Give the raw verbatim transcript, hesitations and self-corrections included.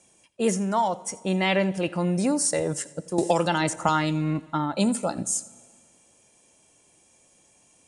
is not inherently conducive to organized crime uh, influence.